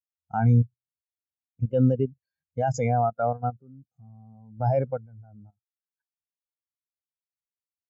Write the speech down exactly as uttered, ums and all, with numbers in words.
आणि एकंदरीत या सगळ्या वातावरणातून बाहेर पडताना